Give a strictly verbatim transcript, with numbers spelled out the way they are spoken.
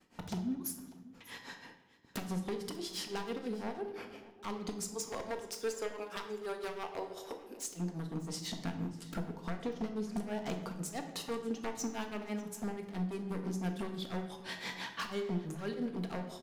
abgeben muss. Das ist richtig, leider ja. Allerdings muss man auch mal dazu sagen, haben wir ja auch, ich denke mal, sich dann bürokratisch nämlich mal ein Konzept für den Schwarzenberger Weihnachtsmarkt, an dem wir uns natürlich auch halten wollen und auch